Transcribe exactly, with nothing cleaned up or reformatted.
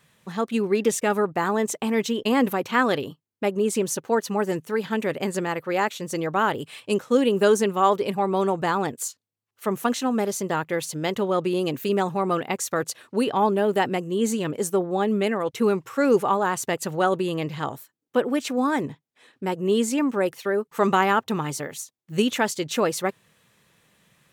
will help you rediscover balance, energy, and vitality. Magnesium supports more than three hundred enzymatic reactions in your body, including those involved in hormonal balance. From functional medicine doctors to mental well-being and female hormone experts, we all know that magnesium is the one mineral to improve all aspects of well-being and health. But which one? Magnesium Breakthrough from Bioptimizers, the trusted choice. Rec-